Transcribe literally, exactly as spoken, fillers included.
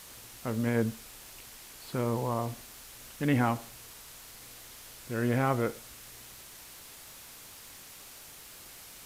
I've made. So uh, anyhow, there you have it.